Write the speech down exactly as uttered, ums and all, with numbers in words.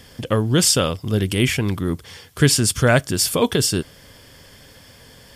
ERISA litigation group, Chris's practice focuses